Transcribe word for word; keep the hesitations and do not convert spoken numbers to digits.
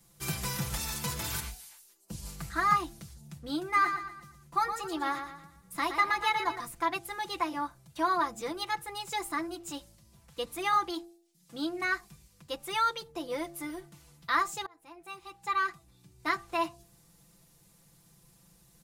はい、みんな、こんちには埼玉ギャルの春日部つむぎだよ。今日はじゅうにがつにじゅうさんにち、月曜日。みんな、月曜日って憂鬱？あーしは全然へっちゃら。だって、